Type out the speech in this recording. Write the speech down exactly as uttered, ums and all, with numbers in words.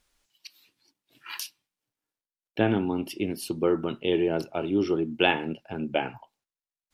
Tenements in suburban areas are usually bland and banal.